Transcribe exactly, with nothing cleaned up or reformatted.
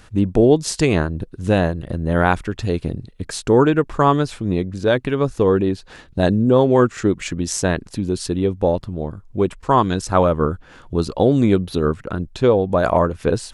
The bold stand then and thereafter taken extorted a promise from the executive authorities that no more troops should be sent through the city of Baltimore, which promise, however, was only observed until, by artifice,